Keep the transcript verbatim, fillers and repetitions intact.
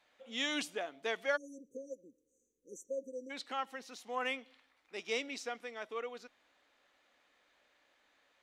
Use them. They're very important. I spoke at a news conference this morning. They gave me something. I thought it was a